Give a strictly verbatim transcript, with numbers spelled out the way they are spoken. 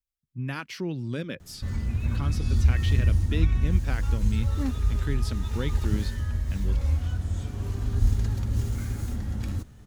natural limits, a concept that's actually had a big impact on me and created some breakthroughs, and will